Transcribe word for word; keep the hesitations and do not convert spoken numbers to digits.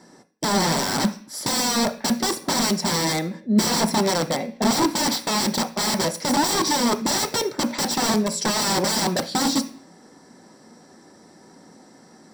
Uh, so at this point in time, nothing really big. But then flash forward to August, because mind you, they've been perpetuating the story around, but he's just